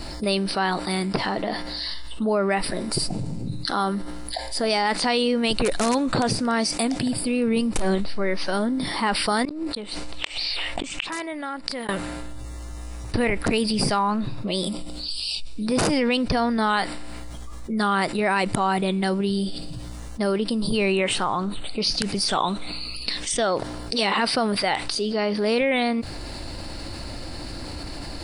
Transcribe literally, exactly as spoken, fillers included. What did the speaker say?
name file and how to more reference. Um, so yeah, that's how you make your own customized M P three ringtone for your phone. Have fun. Just, just try to not to put a crazy song. I mean, this is a ringtone, not, not your iPod, and nobody, nobody can hear your song, your stupid song. So yeah, have fun with that. See you guys later, and